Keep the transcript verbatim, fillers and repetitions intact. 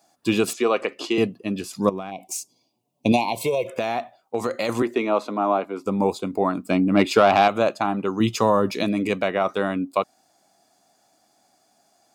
to just feel like a kid and just relax. And that, I feel like that over everything else in my life is the most important thing, to make sure I have that time to recharge and then get back out there and fuck.